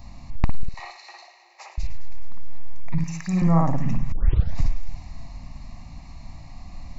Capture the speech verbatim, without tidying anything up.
Не надо, блин.